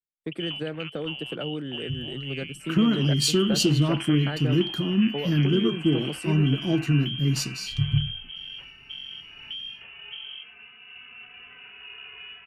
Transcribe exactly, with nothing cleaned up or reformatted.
فكرة زي ما أنت قُلت في الأول ال المدرسين اللي Currently, الaccess بتاعتهم services مش أحسن operate to حاجة، Lidcombe هو and كل Liverpool التفاصيل on اللي an alternate basis.